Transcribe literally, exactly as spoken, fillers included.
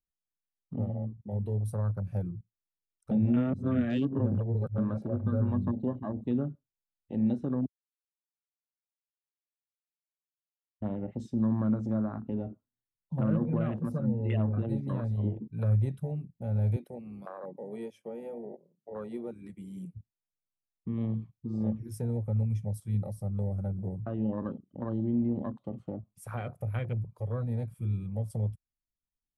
الموضوع بصراحة كان حلو. كان الناس عيبهم بيحبوا لما الغردقة سافرت مثلا مرسى أحبال. مطروح أو كده، الناس اللي هم يعني بحس إن هم ناس جدعة كده، هو لو ناس لقوك جدعة واقف أصلا، مثلا دقيقة أو كده وبعدين يعني بيوصلوك. لهجتهم لهجتهم عربوية شوية وقريبة للليبيين. امم بالظبط. تحس إن هو كانوا مش مصريين أصلا اللي هو هناك دول. أيوة قري- قريبين ليهم أكتر فعلا. بس حاجة أكتر حاجة كانت بتكررني هناك في المرسى مطروح